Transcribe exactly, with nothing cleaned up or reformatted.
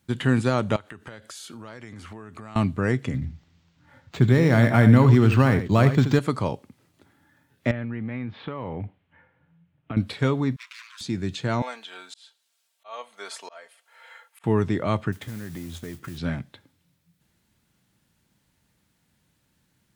It turns out Doctor Peck's writings were groundbreaking. Today, I, I know he was right. Life is difficult and remains so until we see the challenges of this life for the opportunities they present.